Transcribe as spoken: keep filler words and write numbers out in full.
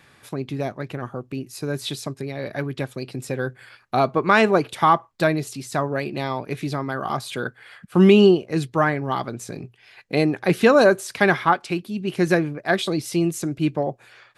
definitely do that like in a heartbeat. So that's just something I, I would definitely consider. Uh, but my like top dynasty sell right now, if he's on my roster, for me is Brian Robinson. And I feel that's kind of hot takey because I've actually seen some people